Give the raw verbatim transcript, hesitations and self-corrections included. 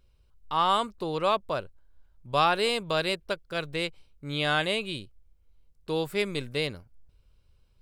आमतौरा पर बाह्रें ब'रें तक्कर दे ञ्याणें गी तोह्‌फे मिलदे न।